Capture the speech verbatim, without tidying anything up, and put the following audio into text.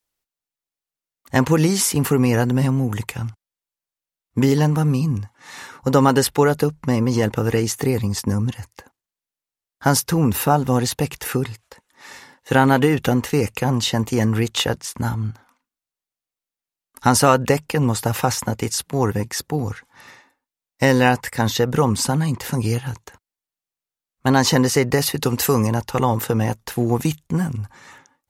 En polis informerade mig om olyckan. Bilen var min och de hade spårat upp mig med hjälp av registreringsnumret. Hans tonfall var respektfullt, för han hade utan tvekan känt igen Richards namn. Han sa att däcken måste ha fastnat i ett spårvägsspår, eller att kanske bromsarna inte fungerat. Men han kände sig dessutom tvungen att tala om för mig att två vittnen,